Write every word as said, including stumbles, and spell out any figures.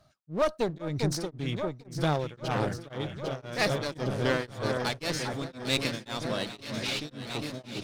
what they're doing can still be valid or not, right? That's, that's very fair. I guess when you make an announcement like